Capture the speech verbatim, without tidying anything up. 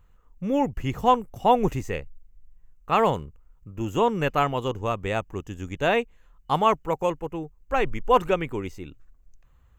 মোৰ ভীষণ খং উঠিছে কাৰণ দুজন নেতাৰ মাজত হোৱা বেয়া প্ৰতিযোগিতাই আমাৰ প্ৰকল্পটো প্ৰায় বিপথগামী কৰিছিল।